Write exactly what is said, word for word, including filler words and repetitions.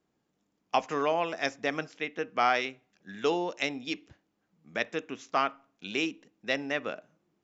After all, as demonstrated by Low and Yip, better to start late than never.